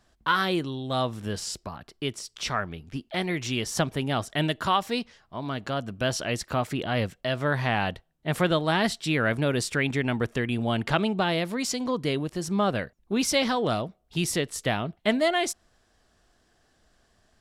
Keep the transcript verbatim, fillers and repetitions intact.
I love this spot. It's charming. The energy is something else. And the coffee, oh my God, the best iced coffee I have ever had. And for the last year, I've noticed stranger number thirty-one coming by every single day with his mother. We say hello, he sits down, and then I...